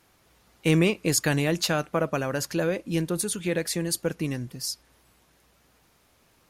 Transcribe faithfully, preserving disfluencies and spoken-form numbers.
M escanea el chat para palabras clave y entonces sugiere acciones pertinentes.